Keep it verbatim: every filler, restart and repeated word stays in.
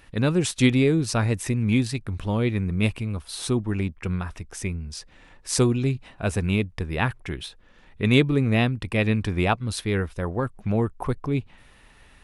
In other studios I had seen music employed in the making of soberly dramatic scenes, solely as an aid to the actors, enabling them to get into the atmosphere of their work more quickly